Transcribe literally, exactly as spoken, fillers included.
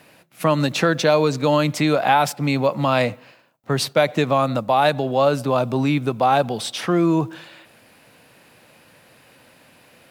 from the church I was going to asked me what my perspective on the Bible was. Do I believe the Bible's true?